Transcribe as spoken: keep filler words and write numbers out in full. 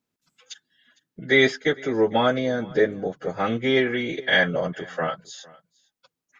They escaped to Romania, then moved to Hungary and on to France.